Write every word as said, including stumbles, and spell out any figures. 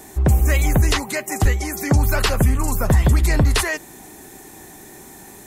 The easy you get is the easy uza kaviluza. We can detect